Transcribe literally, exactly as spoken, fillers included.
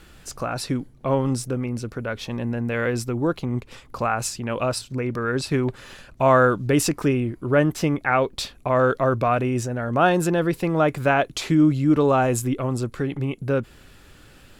class who owns the means of production, and then there is the working class, you know, us laborers who are basically renting out our our bodies and our minds and everything like that to utilize the owns of pre- the